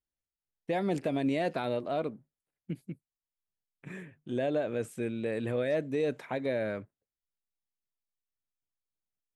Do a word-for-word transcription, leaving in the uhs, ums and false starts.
تعمل تمانيات على الارض. لا لا، بس ال- الهوايات ديت حاجة.